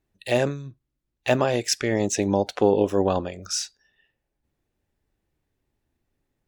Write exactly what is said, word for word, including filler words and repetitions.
am, am I experiencing multiple overwhelmings?